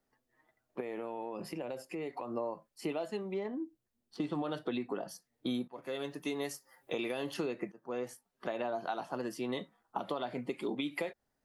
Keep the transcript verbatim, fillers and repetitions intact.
Pero sí, la verdad es que cuando, si lo hacen bien, sí son buenas películas. Y porque obviamente tienes el gancho de que te puedes traer a las, a las salas de cine a toda la gente que ubica